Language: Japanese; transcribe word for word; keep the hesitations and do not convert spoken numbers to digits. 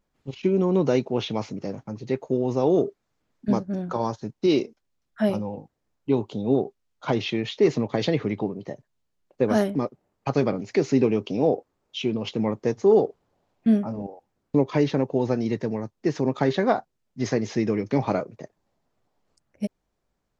収納の代行しますみたいな感じで口座を、まあ、うんうん。使わせて、はい。あの、料金を回収して、その会社に振り込むみたいな。例えば、はい。まあ、例えばなんですけど、水道料金を収納してもらったやつを、うん。あの、その会社の口座に入れてもらって、その会社が実際に水道料金を払うみたいな。え、